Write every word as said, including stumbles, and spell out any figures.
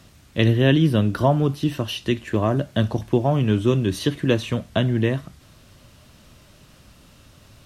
Elle réalise un grand motif architectural incorporant une zone de circulation annulaire.